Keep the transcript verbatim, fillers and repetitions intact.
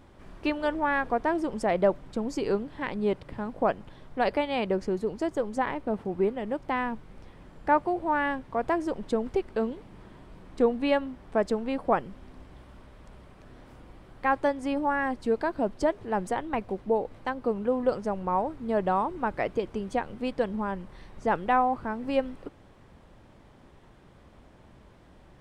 Kim ngân hoa có tác dụng giải độc, chống dị ứng, hạ nhiệt, kháng khuẩn. Loại cây này được sử dụng rất rộng rãi và phổ biến ở nước ta. Cao cúc hoa có tác dụng chống thích ứng, chống viêm và chống vi khuẩn. Cao tân di hoa chứa các hợp chất làm giãn mạch cục bộ, tăng cường lưu lượng dòng máu, nhờ đó mà cải thiện tình trạng vi tuần hoàn, giảm đau, kháng viêm.